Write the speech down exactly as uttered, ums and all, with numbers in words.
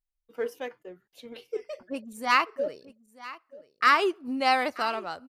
perspective. Exactly. Exactly. I never thought I, about